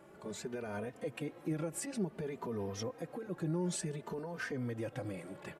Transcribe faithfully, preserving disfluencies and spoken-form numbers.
considerare è che il razzismo pericoloso è quello che non si riconosce immediatamente.